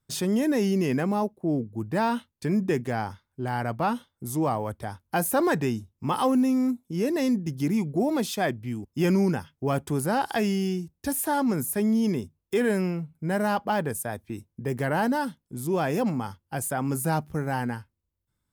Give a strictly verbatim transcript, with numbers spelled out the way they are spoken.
Hasashen yanayi ne na mako guda tun daga Laraba zuwa wata. A sama dai ma'aunin yanayin digiri goma sha biyu ya nuna, wato za a yi ta samun sanyi ne irin na raɓa da safe, daga rana zuwa yamma a samu zafin rana.